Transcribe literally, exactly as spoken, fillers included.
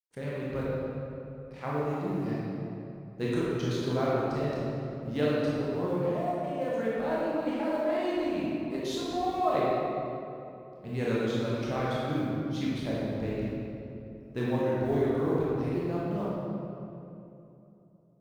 family, but how would they do that? They couldn't just go out of the tent and yell to the world, "Hey, everybody, we had a baby! It's a boy!" And yet others in other tribes knew she was having a baby. They wondered, boy or girl, but they did not know.